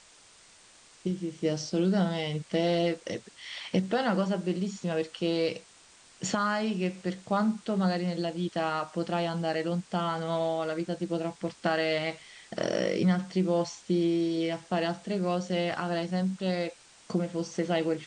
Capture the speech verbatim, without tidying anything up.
Sì, sì, sì, assolutamente. E, e poi è una cosa bellissima perché sai che per quanto magari nella vita potrai andare lontano, la vita ti potrà portare eh, in altri posti a fare altre cose, avrai sempre come fosse, sai, quel